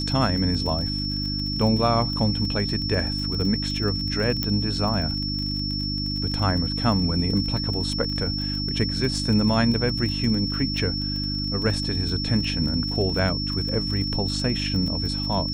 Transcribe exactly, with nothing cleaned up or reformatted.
time in his life, Danglars contemplated death with a mixture of dread and desire. The time had come when the implacable spectre, which exists in the mind of every human creature, arrested his attention and called out with every pulsation of his heart